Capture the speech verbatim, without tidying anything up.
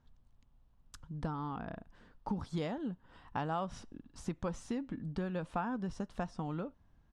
dans euh, courriel. Alors, c'est possible de le faire de cette façon-là.